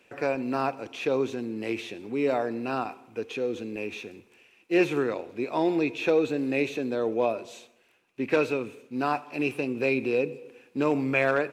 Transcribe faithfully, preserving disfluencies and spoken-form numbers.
not a chosen nation. We are not the chosen nation. Israel, the only chosen nation there was, because of not anything they did, no merit,